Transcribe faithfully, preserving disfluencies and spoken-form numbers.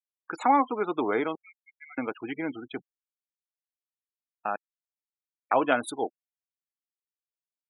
그 상황 속에서도 왜 이런 하는가 조직위는 도대체 아, 나오지 않을 수가 없고